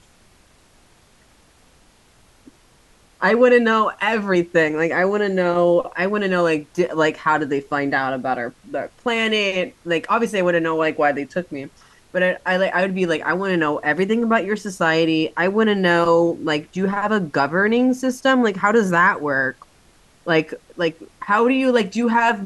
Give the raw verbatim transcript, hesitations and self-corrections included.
I want to know everything. Like I want to know. I want to know like di- like how did they find out about our, our planet? Like obviously I want to know like why they took me, but I I like I would be like I want to know everything about your society. I want to know like do you have a governing system? Like how does that work? Like like how do you like do you have